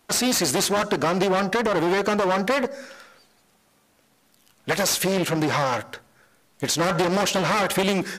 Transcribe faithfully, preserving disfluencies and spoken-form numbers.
Is this what Gandhi wanted or Vivekananda wanted? Let us feel from the heart. It's not the emotional heart feeling